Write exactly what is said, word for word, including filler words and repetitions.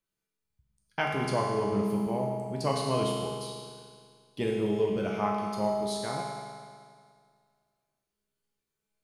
After we talk a little bit of football, we talk some other sports. Get into a little bit of hockey talk with Scott.